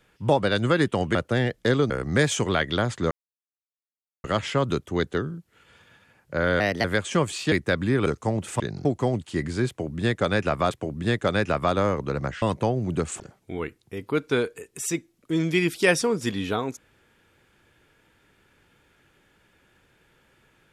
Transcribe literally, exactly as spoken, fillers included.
Bon, ben la nouvelle est tombée ce matin. Elon met sur la glace le rachat de Twitter. Euh, la version officielle établir le compte fantôme, au compte qui existe pour bien connaître la valeur, pour bien connaître la valeur de la machine fantôme ou de fond. Oui. Écoute, euh, c'est une vérification diligente.